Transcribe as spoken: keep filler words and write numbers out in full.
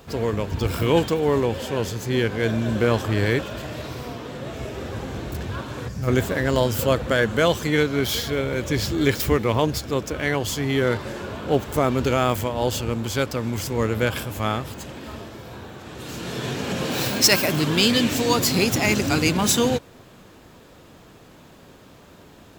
De oorlog, de grote oorlog zoals het hier in België heet. Nou ligt Engeland vlakbij België, dus uh, het is, ligt voor de hand dat de Engelsen hier op kwamen draven als er een bezetter moest worden weggevaagd. Zeg, en de Melenpoort heet eigenlijk alleen maar zo?